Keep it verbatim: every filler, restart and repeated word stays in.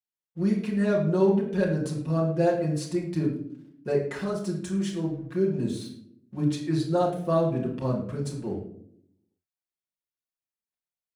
We can have no dependence upon that instinctive, that constitutional goodness which is not founded upon principle.